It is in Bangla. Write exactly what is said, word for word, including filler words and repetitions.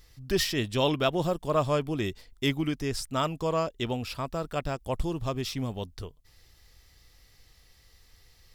উদ্দেশ্যে জল ব্যবহার করা হয় বলে এগুলিতে স্নান করা এবং সাঁতার কাটা কঠোরভাবে সীমাবদ্ধ।